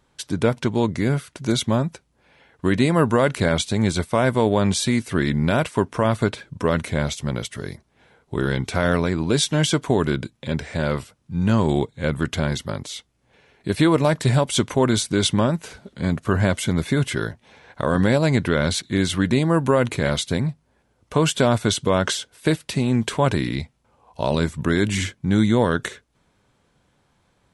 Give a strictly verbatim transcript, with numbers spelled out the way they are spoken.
Deductible gift this month? Redeemer Broadcasting is a five oh one c three not-for-profit broadcast ministry. We're entirely listener-supported and have no advertisements. If you would like to help support us this month, and perhaps in the future, our mailing address is Redeemer Broadcasting, Post Office Box fifteen twenty, Olive Bridge, New York,